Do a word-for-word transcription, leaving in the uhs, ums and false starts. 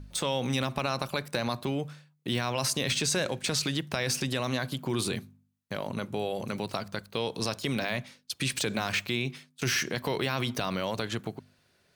co mě napadá takhle k tématu, já vlastně ještě se občas lidi ptají, jestli dělám nějaký kurzy, jo, nebo, nebo tak, tak to zatím ne, spíš přednášky, což jako já vítám, jo, takže pokud